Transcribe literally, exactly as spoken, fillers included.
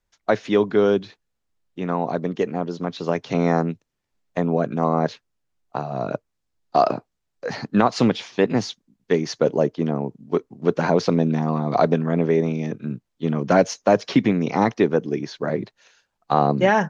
I feel good. You know, I've been getting out as much as I can and whatnot. Uh, uh, Not so much fitness based, but like, you know, with, with the house I'm in now, I've, I've been renovating it, and you know, that's that's keeping me active at least, right? Um, Yeah.